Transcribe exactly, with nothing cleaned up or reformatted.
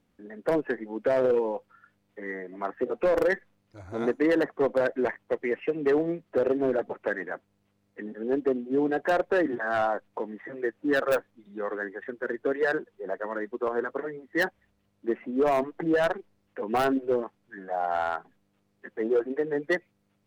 el entonces diputado eh, Marcelo Torres, Ajá. donde pedía la, expropia, la expropiación de un terreno de la Costanera. El intendente envió una carta y la Comisión de Tierras y Organización Territorial de la Cámara de Diputados de la provincia decidió ampliar, tomando la, el pedido del intendente,